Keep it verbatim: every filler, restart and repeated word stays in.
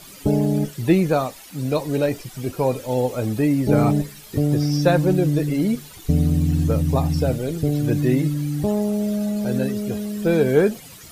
These are not related to the chord at all, and these are it's the seven of the E, the flat seven, which is the D, and then it's the third